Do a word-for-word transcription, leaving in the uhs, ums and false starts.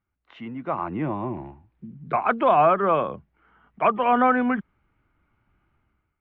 진이가 아니야. 나도 알아. 나도 하나님을